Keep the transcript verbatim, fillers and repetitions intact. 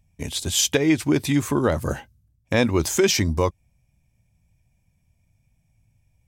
It's that stays with you forever. And with FishingBook,